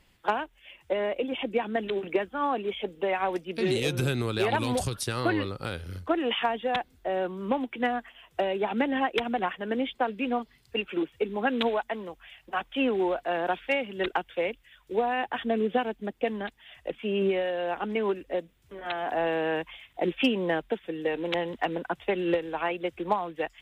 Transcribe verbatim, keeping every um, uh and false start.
اللي يحب يعمل له الغازون، اللي يحب يعاود اللي يدهن ولا يعمل اونتروتيان ولا آه. كل حاجه ممكنه يعملها يعملها. احنا مانيش طالبينهم في الفلوس، المهم هو انه نعطيو رفاه للاطفال. واحنا الوزاره تمكنا في عملوا ألفين طفل من من اطفال العائلات المعوزه